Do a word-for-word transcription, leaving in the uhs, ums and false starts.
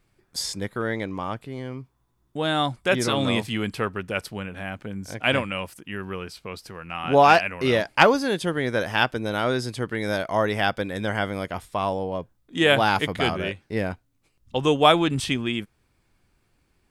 snickering and mocking him? Well, that's only know. if you interpret that's when it happens. Okay. I don't know if you're really supposed to or not. Well, I, I don't know. Yeah, I wasn't interpreting that it happened then. I was interpreting that it already happened and they're having like a follow-up yeah, laugh it about could be. it. Yeah. Although, why wouldn't she leave?